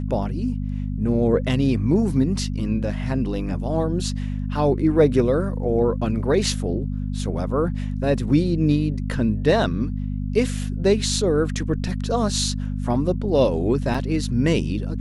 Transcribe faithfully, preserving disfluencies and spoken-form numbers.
body, nor any movement in the handling of arms, how irregular or ungraceful soever, that we need condemn, if they serve to protect us from the blow that is made